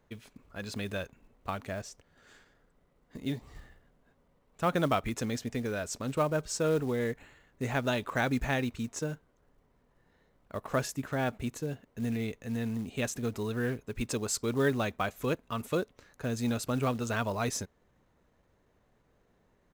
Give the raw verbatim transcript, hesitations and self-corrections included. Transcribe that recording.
I just made that podcast. You, talking about pizza makes me think of that SpongeBob episode where they have like Krabby Patty pizza or Krusty Krab pizza, and then he, and then he has to go deliver the pizza with Squidward like by foot on foot because you know SpongeBob doesn't have a license.